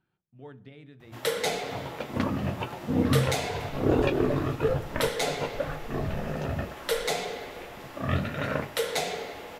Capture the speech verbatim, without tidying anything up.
more data they use.